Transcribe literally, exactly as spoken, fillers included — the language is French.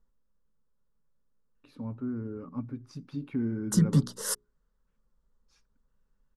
qui sont un peu, euh, un peu typiques euh, de là-bas. Typique.